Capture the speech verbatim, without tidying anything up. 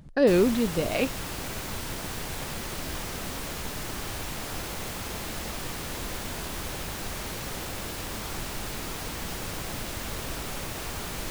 Oh, did they?